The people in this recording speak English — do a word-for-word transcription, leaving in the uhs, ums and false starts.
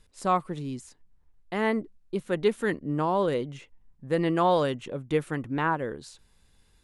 Socrates: And if a different knowledge, then a knowledge of different matters.